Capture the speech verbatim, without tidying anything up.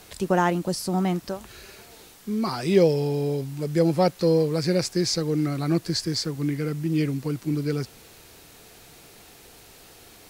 particolari in questo momento? Ma io abbiamo fatto la sera stessa, con la notte stessa con i carabinieri un po' il punto della